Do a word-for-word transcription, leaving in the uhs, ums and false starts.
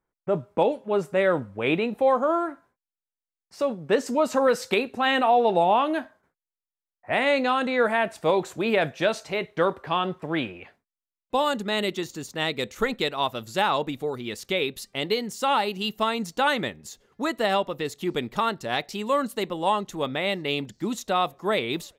The boat was there waiting for her? So this was her escape plan all along? Hang on to your hats, folks. We have just hit DerpCon three. Bond manages to snag a trinket off of Zhao before he escapes, and inside he finds diamonds. With the help of his Cuban contact, he learns they belong to a man named Gustav Graves,